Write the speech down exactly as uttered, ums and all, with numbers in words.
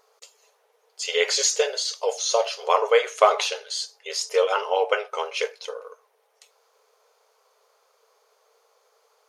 The existence of such one-way functions is still an open conjecture.